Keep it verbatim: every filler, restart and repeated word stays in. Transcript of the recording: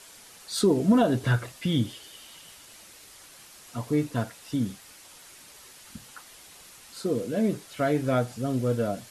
So muna da takfi, akwai takti. So let me try that. Zan gwada